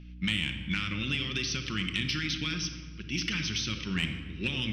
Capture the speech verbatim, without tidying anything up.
Man, not only are they suffering injuries, Wes, but these guys are suffering long